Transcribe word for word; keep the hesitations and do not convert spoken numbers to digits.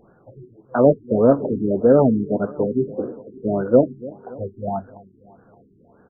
abasaba kuzajya bahamagara polisi ikaza kubajyana